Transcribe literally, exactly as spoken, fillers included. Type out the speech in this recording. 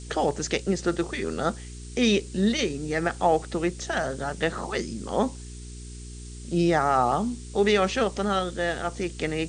demokratiska institutioner i linje med auktoritära regimer. Ja, och vi har kört den här artikeln i